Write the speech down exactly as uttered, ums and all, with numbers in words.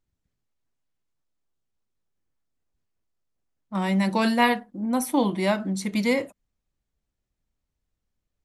Aynen, goller nasıl oldu ya? İşte biri